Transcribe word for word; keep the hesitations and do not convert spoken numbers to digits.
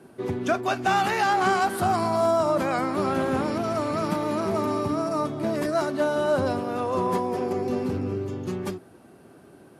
Yo contaré a las horas que dañaron